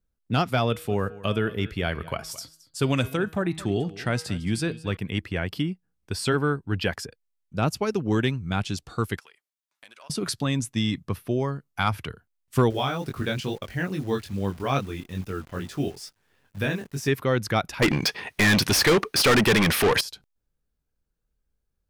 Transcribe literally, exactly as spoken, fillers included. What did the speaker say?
Not valid for other A P I requests. So when a third-party tool tries to use it like an A P I key, the server rejects it. That's why the wording matches perfectly. And it also explains the before, after. For a while, the credential apparently worked more broadly in third-party tools. Then the safeguards got tightened, and the scope started getting enforced.